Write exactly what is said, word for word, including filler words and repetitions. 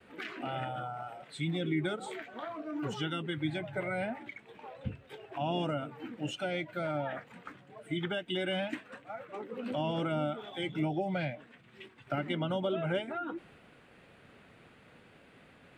senior leaders उस जगह पे विजिट कर रहे हैं और उसका एक फीडबैक ले रहे हैं और एक लोगों में ताकि मनोबल बढ़े